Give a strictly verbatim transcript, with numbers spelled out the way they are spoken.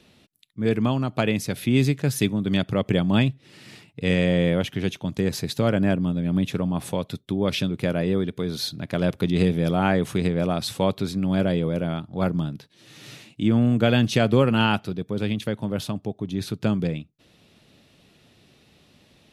Meu irmão, na aparência física, segundo minha própria mãe, é, eu acho que eu já te contei essa história, né, Armando? Minha mãe tirou uma foto tua achando que era eu, e depois, naquela época de revelar, eu fui revelar as fotos e não era eu, era o Armando. E um galanteador nato, depois a gente vai conversar um pouco disso também.